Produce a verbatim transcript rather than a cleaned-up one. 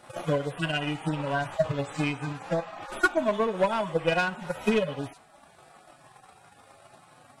they're the thing I used to in the last couple of seasons, but it took them a little while to get onto the field.